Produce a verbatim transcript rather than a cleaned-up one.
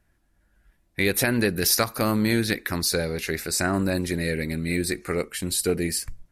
He attended the Stockholm Music Conservatory for sound engineering and music production studies.